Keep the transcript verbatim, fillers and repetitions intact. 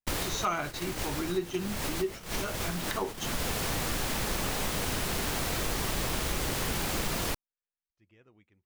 Society for Religion, Literature and Culture. Together we can